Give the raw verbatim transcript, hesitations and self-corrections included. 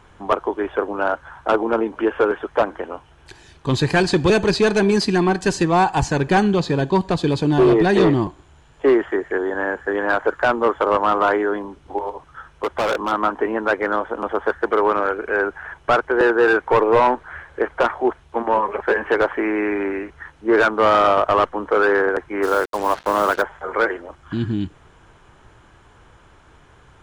un barco que hizo alguna alguna limpieza de sus tanques, ¿no? Concejal, ¿se puede apreciar también si la marcha se va acercando hacia la costa, hacia la zona sí, de la playa sí. o no? Sí, sí, se viene se viene acercando, el Sardamal ha ido un poco pues, para, manteniendo a que nos, nos acerque, pero bueno, el, el, parte de, del cordón está justo como referencia casi llegando a, a la punta de aquí, la, como la zona de la Casa del Rey, ¿no? Uh-huh.